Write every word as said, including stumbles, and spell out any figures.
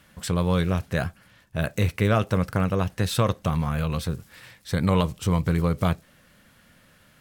voi lähteä, ehkä ei välttämättä kannata lähteä sorttaamaan, jolloin se, se nollasumman peli voi päättää.